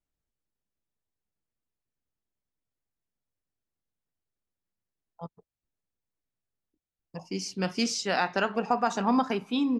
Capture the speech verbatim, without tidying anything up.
مفيش مفيش اعتراف بالحب عشان هم خايفين